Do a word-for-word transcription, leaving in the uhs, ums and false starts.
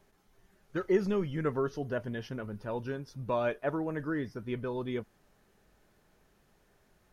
There is no universal definition of intelligence, but everyone agrees that the ability of